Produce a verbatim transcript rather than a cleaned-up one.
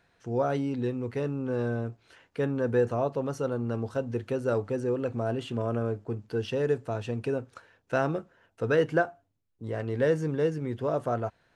في وعي، لانه كان كان بيتعاطى مثلا مخدر كذا او كذا، يقول لك معلش ما هو انا كنت شارب فعشان كده، فاهمه؟ فبقت لا، يعني لازم لازم يتوقف على